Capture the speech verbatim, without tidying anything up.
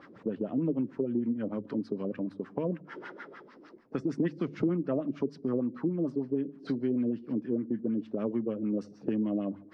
welche anderen Vorlieben ihr habt und so weiter und so fort. Das ist nicht so schön, Datenschutzbehörden tun da so we zu wenig und irgendwie bin ich darüber in das Thema